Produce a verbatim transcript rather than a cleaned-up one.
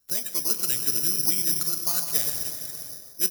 Thanks for listening to the new Weed and Cliff podcast.